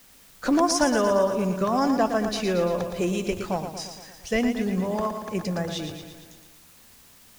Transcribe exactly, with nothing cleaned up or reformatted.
Commence alors une grande aventure au pays des contes, pleine d'humour et de magie.